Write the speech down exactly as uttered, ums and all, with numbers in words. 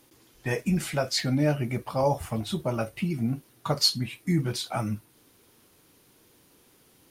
Der inflationäre Gebrauch von Superlativen kotzt mich übelst an.